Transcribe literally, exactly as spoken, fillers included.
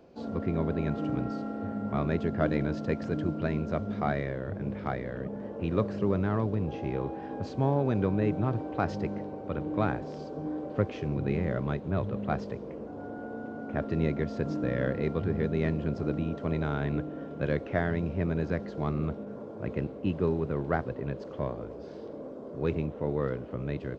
looking over the instruments, while Major Cardenas takes the two planes up higher and higher. He looks through a narrow windshield, a small window made not of plastic, but of glass. Friction with the air might melt a plastic. Captain Yeager sits there, able to hear the engines of the B twenty-nine that are carrying him and his X one like an eagle with a rabbit in its claws, waiting for word from Major